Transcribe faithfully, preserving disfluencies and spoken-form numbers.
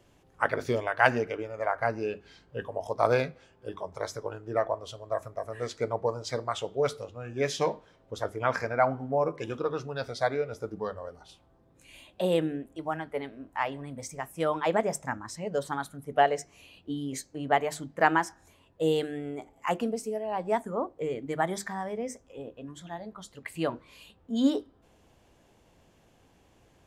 ha crecido en la calle, que viene de la calle eh, como J D, el contraste con Indira cuando se monta frente a frente es que no pueden ser más opuestos, ¿no? Y eso, pues al final genera un humor que yo creo que es muy necesario en este tipo de novelas. Eh, y bueno, tenemos, hay una investigación, hay varias tramas, ¿eh? Dos tramas principales y, y varias subtramas. Eh, hay que investigar el hallazgo eh, de varios cadáveres eh, en un solar en construcción y